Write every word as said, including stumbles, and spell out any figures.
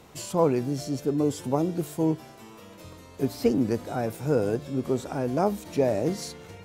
Sorry, this is the most wonderful thing that I've heard, because I love jazz.